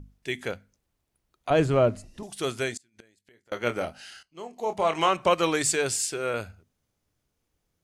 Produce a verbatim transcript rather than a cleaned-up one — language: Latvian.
tika aizvērts tūkstoš deviņsimt deviņdesmit piektā gadā. Nu, kopā ar mani padalīsies uh,